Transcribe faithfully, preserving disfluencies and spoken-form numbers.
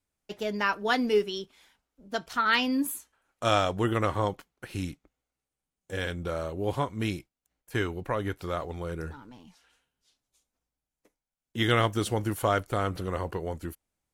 like in that one movie, The Pines. Uh, we're going to hump Heat. And uh, we'll hump Meat, too. We'll probably get to that one later. Not me. You're going to hump this one through five times. I'm going to hump it one through five.